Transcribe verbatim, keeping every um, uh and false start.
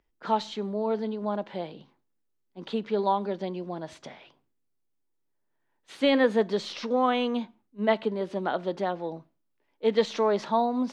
cost you more than you want to pay and keep you longer than you want to stay. Sin is a destroying mechanism of the devil. It destroys homes,